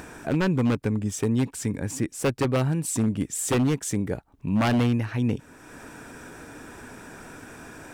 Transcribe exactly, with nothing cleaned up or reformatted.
ꯑꯉꯟꯕ ꯃꯇꯝꯒꯤ ꯁꯦꯟꯌꯦꯛꯁꯤꯡ ꯑꯁꯤ ꯁꯇꯚꯥꯍꯟꯁꯤꯡꯒꯤ ꯁꯦꯟꯌꯦꯛꯁꯤꯡꯒ ꯃꯥꯟꯅꯩꯅ ꯍꯥꯏꯅꯩ꯫